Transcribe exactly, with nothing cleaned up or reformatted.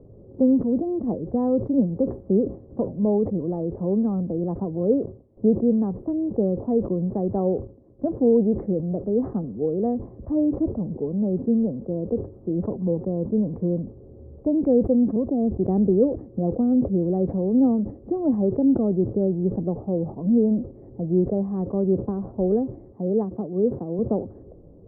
政府應提交專營的士服務條例草案俾立法會，以建立新嘅規管制度，咁賦予權力俾行會咧批出同管理專營嘅的士服務嘅專營權。根據政府嘅時間表，有關條例草案將會喺今個月嘅二十六號刊憲，係預計下個月八號咧喺立法會首讀。